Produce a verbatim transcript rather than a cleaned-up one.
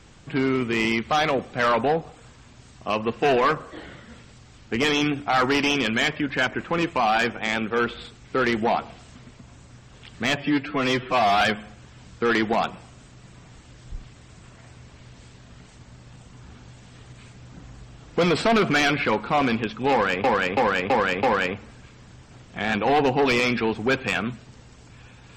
to the final parable of the four, beginning our reading in Matthew chapter twenty-five and verse thirty-one. Matthew twenty-five, thirty-one. When the Son of Man shall come in his glory, glory, glory, glory, glory, and all the holy angels with him,